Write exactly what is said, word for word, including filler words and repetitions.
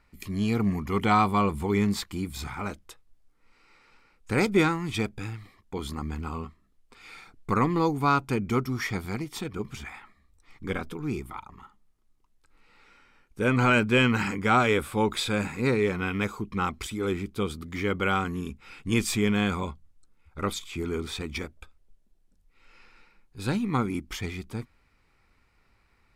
Knír mu dodával vojenský vzhled. Très bien, Žepe, poznamenal. Promlouváte do duše velice dobře. Gratuluji vám. Tenhle den Guye Fawkese je jen nechutná příležitost k žebrání, nic jiného, rozčílil se Jeb. Zajímavý přežitek.